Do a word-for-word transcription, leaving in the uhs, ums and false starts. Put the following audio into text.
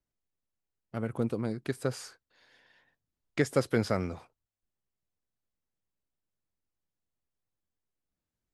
A ver, cuéntame, ¿qué estás, qué estás pensando?